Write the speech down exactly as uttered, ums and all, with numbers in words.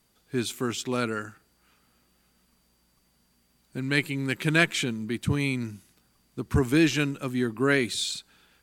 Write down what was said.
his first letter and making the connection between the provision of your grace